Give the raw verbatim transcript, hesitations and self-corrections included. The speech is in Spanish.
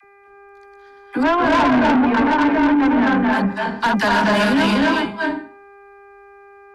Antara